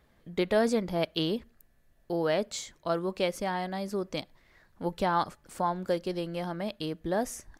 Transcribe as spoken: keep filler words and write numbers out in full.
detergent है ए O H और वो कैसे आयोनाइज होते हैं, वो क्या फॉर्म करके देंगे हमें, ए प्लस